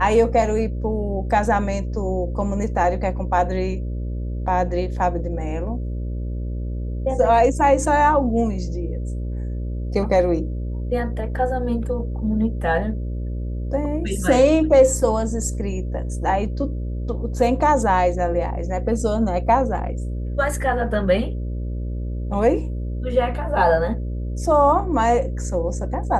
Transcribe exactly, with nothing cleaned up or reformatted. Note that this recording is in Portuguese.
Aí eu quero ir para o casamento comunitário, que é com o padre, padre Fábio de Mello. Só, isso aí só é alguns dias que eu quero ir. Tem até casamento comunitário. Tem cem pessoas inscritas. Daí tu, tu, cem casais, aliás, né? Pessoas não, é casais. Tu vai se casar também? Oi? Tu já é casada, né? Sou, mas sou, sou casada.